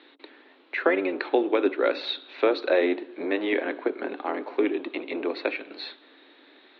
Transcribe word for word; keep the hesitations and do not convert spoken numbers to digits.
Training in cold weather dress, first aid, menu and equipment are included in indoor sessions.